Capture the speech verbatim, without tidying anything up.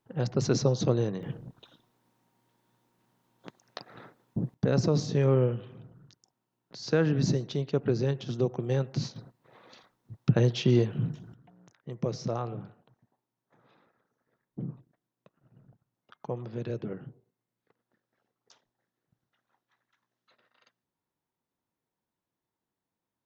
esta sessão solene. Peço ao senhor Sérgio Vicentim que apresente os documentos para a gente empossá-lo como vereador.